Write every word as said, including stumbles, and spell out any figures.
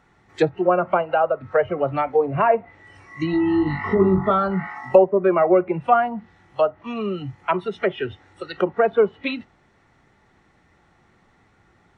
just to want to find out that the pressure was not going high. The cooling fan, both of them are working fine, but mm, I'm suspicious. So the compressor speed,